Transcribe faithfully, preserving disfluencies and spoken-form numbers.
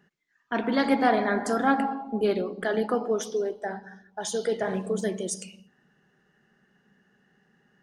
Arpilaketaren altxorrak, gero, kaleko postu eta azoketan ikus daitezke.